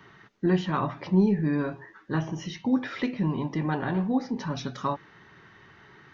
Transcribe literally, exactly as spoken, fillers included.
Löcher auf Kniehöhe lassen sich gut flicken, indem man eine Hosentasche drauf